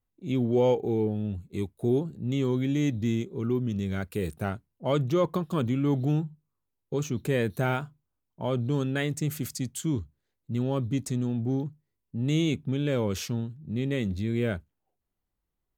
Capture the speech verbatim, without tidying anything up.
ìwọ̀ oòrùn Èkó ní orílẹ̀-èdè olómìnira kẹta. Ọjọ́ kọkàndínlógún oṣù kẹta ọdún nineteen fifty two ni wọ́n bí Tinubu ní ìpínlẹ̀ Ọ̀ṣun ní Nàìjíríà.